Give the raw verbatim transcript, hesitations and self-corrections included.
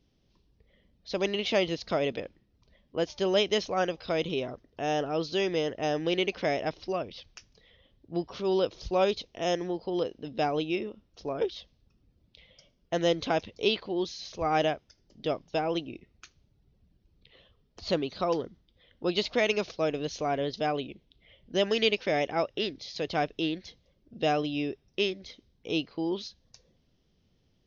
So we need to change this code a bit. Let's delete this line of code here, and I'll zoom in, and we need to create a float. We'll call it float, and we'll call it the value float, and then type equals slider dot value semicolon. We're just creating a float of the slider as value. Then we need to create our int, so type int value int equals